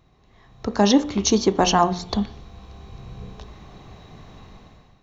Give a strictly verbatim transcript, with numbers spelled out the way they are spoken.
покажи включите пожалуйста